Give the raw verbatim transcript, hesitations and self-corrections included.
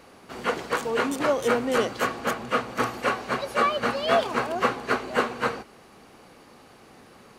Well, you will in a minute. It's right there.